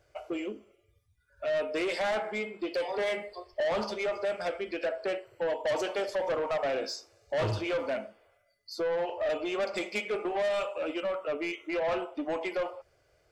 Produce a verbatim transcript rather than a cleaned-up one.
to you. Uh, they have been detected, all three of them have been detected uh, positive for coronavirus, all three of them. So uh, we were thinking to do a, uh, you know, we, we all devotees of